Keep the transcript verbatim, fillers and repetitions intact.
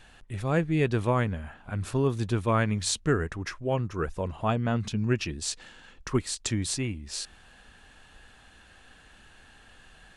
If I be a diviner, and full of the divining spirit which wandereth on high mountain ridges, twixt two seas,